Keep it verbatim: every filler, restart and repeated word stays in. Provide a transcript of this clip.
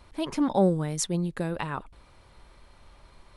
Thank him always when you go out.